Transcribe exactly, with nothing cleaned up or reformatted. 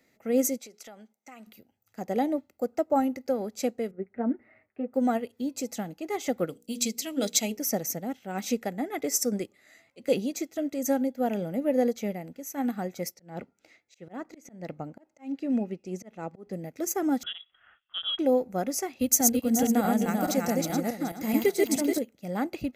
Crazy చిత్రం 'thank you' కథలను కొత్త పాయింట్‌తో చెప్పే విక్రమ్ కే. కుమార్ ఈ చిత్రానికి దర్శకుడు. ఈ చిత్రంలో చైతు సరసన రాశి ఖన్నా నటిస్తుంది. ఇక ఈ చిత్రం టీజర్‌ని త్వరలోనే విడుదల చేయడానికి సన్నాహాలు చేస్తున్నారు. శివరాత్రి సందర్భంగా 'థ్యాంక్ యూ' మూవీ టీజర్ రాబోతున్నట్లు సమాచారం. లో వరుస hits అందుకుంటున్న Naga Chaitanya 'thank you' చిత్రంతో ఎలాంటి హిట్